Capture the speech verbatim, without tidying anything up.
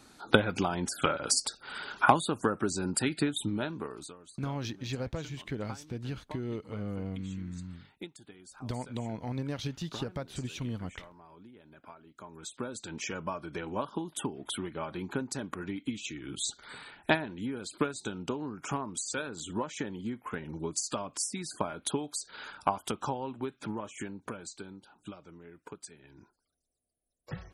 The headlines first. House of Representatives members are... Non, j'irai pas jusque-là. C'est-à-dire que euh, dans, dans, en énergétique, il n'y a pas de solution miracle. Nepali Congress President Shabadu Deva hold talks regarding contemporary issues. And U S President Donald Trump says Russia and Ukraine will start ceasefire talks after call with Russian President Vladimir Putin.